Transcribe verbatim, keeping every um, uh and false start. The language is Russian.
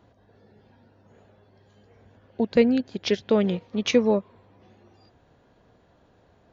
Утоните, чертони, ничего.